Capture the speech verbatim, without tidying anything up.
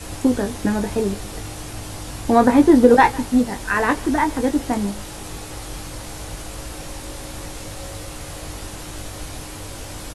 مبسوطه لما بحل وما بحسش بالوقت فيها، على عكس بقى الحاجات التانية.